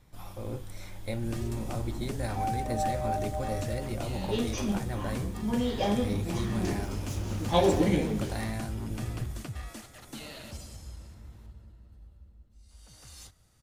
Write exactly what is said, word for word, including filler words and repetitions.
Ở em ở vị trí là quản lý tài xế hoặc là điều phối tài xế thì ở một công ty vận tải nào đấy, thì khi mà người ta